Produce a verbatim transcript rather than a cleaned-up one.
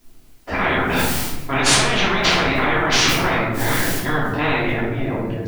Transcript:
Tired. But as soon as you reach for the Irish Spring, you're a day and you don't get